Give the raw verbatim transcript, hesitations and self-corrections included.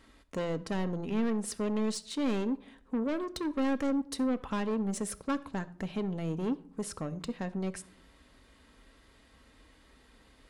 The diamond earrings for Nurse Jane, who wanted to wear them to a party Missus Cluck Cluck, the hen lady, was going to have next.